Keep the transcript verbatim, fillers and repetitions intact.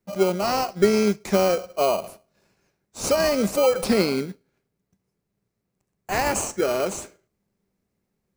will not be cut off. Saying fourteen asks us